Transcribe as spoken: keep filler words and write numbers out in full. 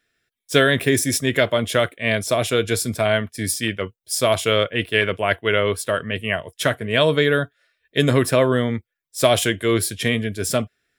Sarah and Casey sneak up on Chuck and Sasha just in time to see the Sasha, aka the Black Widow, start making out with Chuck in the elevator. In the hotel room, Sasha goes to change into some